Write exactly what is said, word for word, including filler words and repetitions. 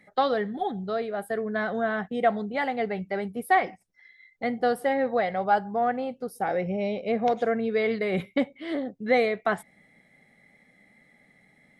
todo el mundo iba a hacer una, una gira mundial en el veinte veintiséis. Entonces, bueno, Bad Bunny, tú sabes, es, es otro nivel de, de pas-